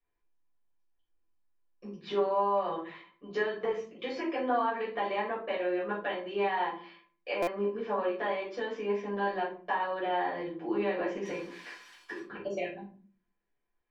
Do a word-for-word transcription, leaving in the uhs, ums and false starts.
Yo, yo, des- yo sé que no hablo italiano, pero yo me aprendía, eh, mi, mi favorita de hecho sigue siendo la Paura del Bullo, algo así se, creo que se llama.